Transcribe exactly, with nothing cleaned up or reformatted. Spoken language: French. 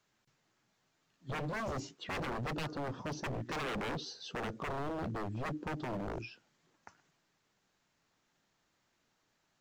L'église est située dans le département français du Calvados, sur la commune de Vieux-Pont-en-Vosges.